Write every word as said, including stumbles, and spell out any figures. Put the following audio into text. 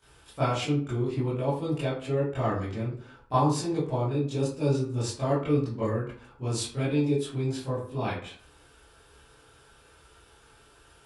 Fashion too, he would often capture a ptarmigan, pouncing upon it just as the startled bird was spreading its wings for flight.